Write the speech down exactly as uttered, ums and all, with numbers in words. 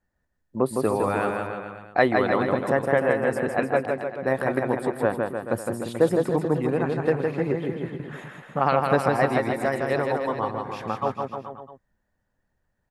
بص هو ايوه، لو انت بتساعد فعلا الناس من قلبك ده هيخليك مبسوط فعلا، بس مش لازم تكون مليونير عشان تعمل خير. اعرف ناس عادي بيساعد غيرهم هم مع- مش معاهم.